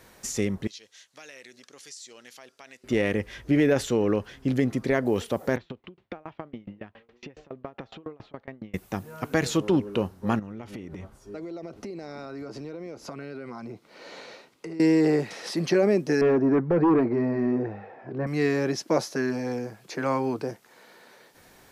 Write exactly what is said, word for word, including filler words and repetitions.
Semplice. Valerio di professione fa il panettiere, vive da solo. Il ventitré agosto ha perso tutta la famiglia, si è salvata solo la sua cagnetta. Ha perso tutto, ma non la fede. Da quella mattina dico, signore mio, sto nelle tue mani. E sinceramente ti devo dire che le mie risposte ce l'ho avute.